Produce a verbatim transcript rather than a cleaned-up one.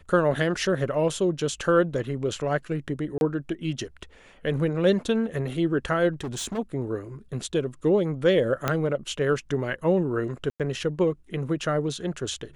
Colonel Hampshire had also just heard that he was likely to be ordered to Egypt, and when Linton and he retired to the smoking room, instead of going there, I went upstairs to my own room to finish a book in which I was interested.